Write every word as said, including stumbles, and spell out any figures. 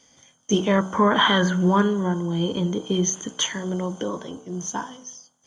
The airport has one runway and is the terminal building in size.